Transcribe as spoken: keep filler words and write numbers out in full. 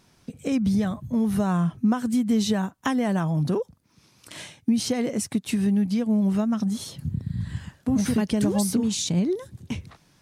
Eh bien, on va mardi déjà aller à la rando. Michel, est-ce que tu veux nous dire où on va mardi? Bonjour à tous, c'est Michel.